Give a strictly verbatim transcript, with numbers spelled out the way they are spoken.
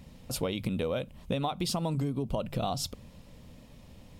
That's where you can do it. There might be some on Google Podcasts.